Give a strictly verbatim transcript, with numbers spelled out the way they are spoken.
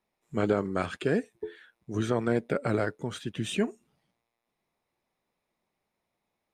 Madame Marquet, vous en êtes à la Constitution?